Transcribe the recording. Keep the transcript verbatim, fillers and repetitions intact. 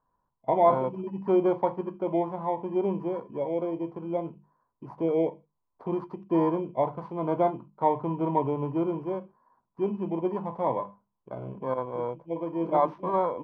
Ama Evet. arkadaşım bir köyde fakirlikte boğuşan halkı görünce ya oraya getirilen işte o turistik değerin arkasına neden kalkındırmadığını görünce diyorum ki burada bir hata var. Yani Yani evet. çok fazla Ya gezme aslında